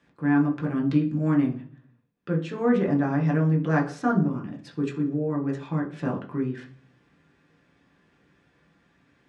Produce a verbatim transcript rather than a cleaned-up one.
Grandma put on deep mourning, but Georgia and I had only black sunbonnets, which we wore with heartfelt grief.